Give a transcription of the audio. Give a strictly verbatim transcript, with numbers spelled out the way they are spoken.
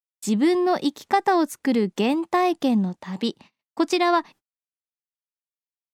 自分の生き方を作る原体験の旅。こちらは